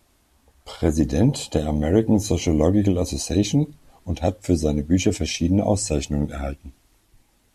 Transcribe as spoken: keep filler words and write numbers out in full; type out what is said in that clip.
Präsident der American Sociological Association und hat für seine Bücher verschiedene Auszeichnungen erhalten.